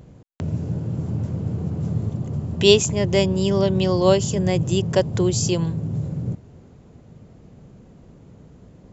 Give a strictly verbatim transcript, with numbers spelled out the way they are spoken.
песня данила милохина дико тусим